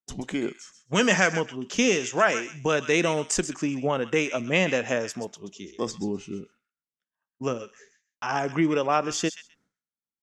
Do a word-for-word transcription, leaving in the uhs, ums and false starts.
multiple kids. Women have multiple kids, right? But they don't typically want to date a man that has multiple kids. That's bullshit. Look, I agree with a lot of the shit